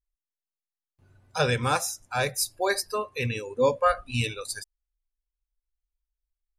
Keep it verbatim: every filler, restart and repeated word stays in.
Además ha expuesto en Europa y en los Estados Unidos.